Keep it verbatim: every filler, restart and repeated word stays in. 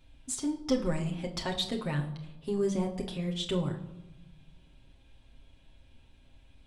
The instant Debray had touched the ground, he was at the carriage door.